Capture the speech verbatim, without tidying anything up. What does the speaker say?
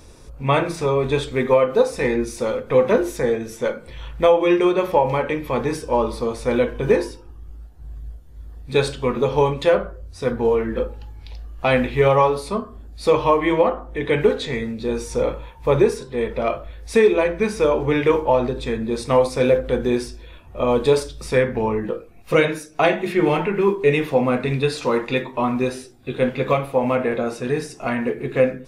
months, so just we got the sales, uh, total sales. Now we'll do the formatting for this also. Select this, just go to the home tab, say bold, and here also. So how you want, you can do changes uh, for this data. See, like this, uh, we'll do all the changes. Now select this, uh, just say bold. Friends, and if you want to do any formatting, just right click on this. You can click on format data series and you can